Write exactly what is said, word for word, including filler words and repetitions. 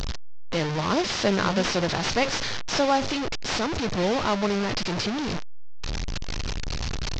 their life and other sort of aspects. So I think some people are wanting that to continue.